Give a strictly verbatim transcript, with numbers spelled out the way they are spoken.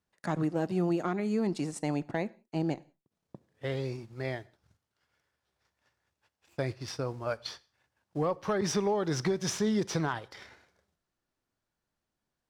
God, we love you and we honor you. In Jesus' name we pray. Amen. Amen. Thank you so much. Well, praise the Lord. It's good to see you tonight.